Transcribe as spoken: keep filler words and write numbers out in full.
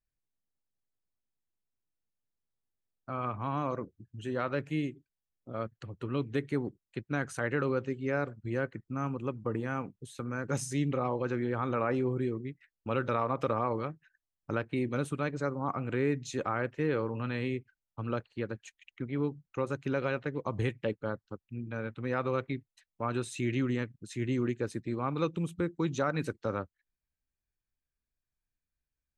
अ, हाँ, और मुझे याद है कि अ, तो, तुम लोग देख के वो कितना एक्साइटेड हो गए थे कि यार भैया कितना मतलब बढ़िया उस समय का सीन रहा होगा जब ये यहाँ लड़ाई हो रही होगी। मतलब डरावना तो रहा होगा। हालांकि मैंने सुना है कि शायद वहाँ अंग्रेज आए थे और उन्होंने ही हमला किया था, क्यों- क्योंकि वो थोड़ा सा किला कहा जाता है कि वो अभेद टाइप का था। तुम- तुम्हें याद होगा कि वहाँ जो सीढ़ी उड़ियाँ सीढ़ी उड़ी कैसी थी वहाँ, मतलब तुम उस पर कोई जा नहीं सकता था।